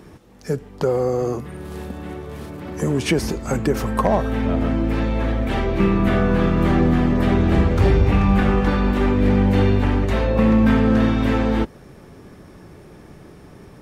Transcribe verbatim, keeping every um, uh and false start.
It, uh, it was just a different car. Uh-huh.